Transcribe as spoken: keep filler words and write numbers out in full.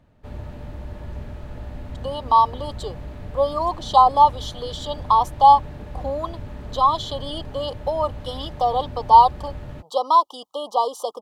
दे मामले च प्रयोगशाला विश्लेषण आस्तै खून जां शरीर दे होर केईं तरल पदार्थ जमा कीते जाई सकदे